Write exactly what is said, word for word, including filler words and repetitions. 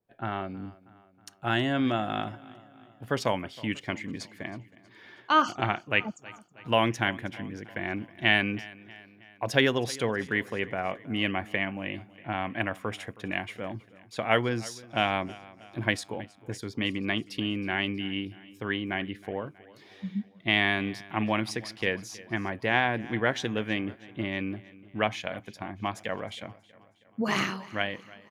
Um, I am, uh well, first of all, I'm a huge country music fan, Ah, uh, like, awesome. longtime country music fan, and I'll tell you a little story briefly about me and my family, um, and our first trip to Nashville. So I was, um, in high school. This was maybe nineteen ninety-three, ninety-four, Mhm. and I'm one of six kids, and my dad we were actually living in Russia at the time, Moscow, Russia. Wow. Right.